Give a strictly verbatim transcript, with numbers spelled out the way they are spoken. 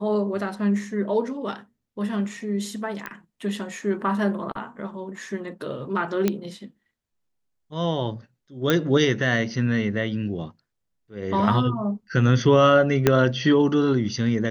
后我打算去欧洲玩，我想去西班牙，就想去巴塞罗那，然后去那个马德里那些。哦，我我也在，现在也在英国，对，然后哦，可能说那个去欧洲的旅行也在